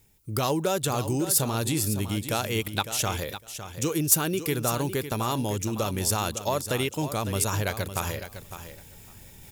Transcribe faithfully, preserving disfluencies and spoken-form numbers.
گاؤڈا جاگور سماجی زندگی کا ایک نقشہ ہے جو انسانی کرداروں کے تمام موجودہ مزاج اور طریقوں کا مظاہرہ کرتا ہے۔